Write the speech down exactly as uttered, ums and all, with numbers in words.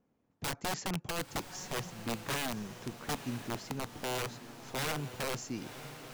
Partisan politics have begun to creep into Singapore's foreign policy.